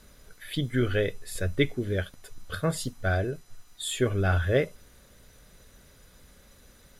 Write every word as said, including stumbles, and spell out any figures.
figurait sa découverte principale sur la raie